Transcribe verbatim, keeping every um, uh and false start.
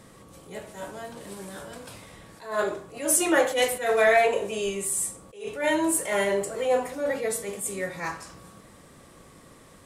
Yep, that one, and then that one. Um, you'll see my kids, they're wearing these aprons, and Liam, come over here so they can see your hat.